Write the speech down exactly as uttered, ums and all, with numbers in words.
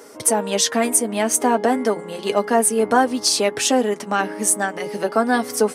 A mieszkańcy miasta będą mieli okazję bawić się przy rytmach znanych wykonawców